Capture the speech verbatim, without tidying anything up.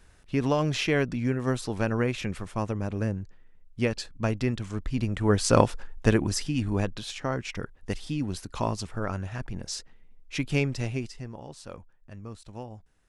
He had long shared the universal veneration for Father Madeleine, yet, by dint of repeating to herself that it was he who had discharged her, that he was the cause of her unhappiness, she came to hate him also, and most of all.